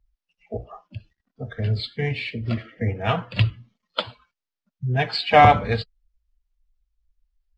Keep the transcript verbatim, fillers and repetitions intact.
four. Okay, the screen should be free now. Next job is